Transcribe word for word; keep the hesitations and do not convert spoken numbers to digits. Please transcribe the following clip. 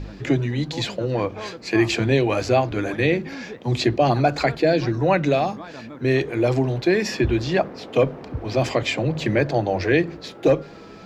que nuits qui seront euh, sélectionnés au hasard de l'année. Donc c'est pas un matraquage, loin de là, mais la volonté c'est de dire stop aux infractions qui mettent en danger, stop